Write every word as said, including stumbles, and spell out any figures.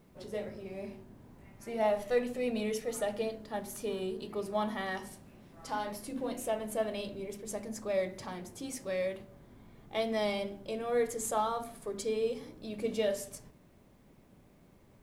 which is over here. So you have thirty-three meters per second times t equals one half times two point seven seven eight meters per second squared times t squared. And then in order to solve for t, you could just